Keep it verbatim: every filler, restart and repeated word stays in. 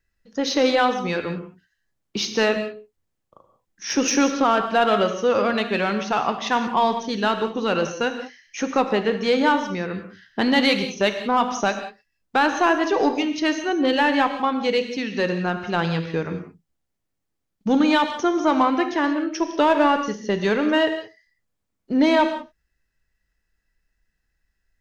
İşte şey yazmıyorum. İşte şu şu saatler arası örnek veriyorum işte akşam altı ile dokuz arası şu kafede diye yazmıyorum. Hani nereye gitsek, ne yapsak? Ben sadece o gün içerisinde neler yapmam gerektiği üzerinden plan yapıyorum. Bunu yaptığım zaman da kendimi çok daha rahat hissediyorum ve ne yap